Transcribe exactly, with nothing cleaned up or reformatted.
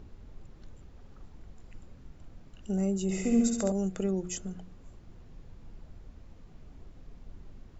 найди фильм с павлом прилучным